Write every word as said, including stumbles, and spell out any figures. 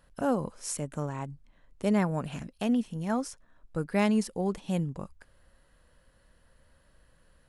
"Oh," said the lad, "then I won't have anything else but Granny's old hymn book."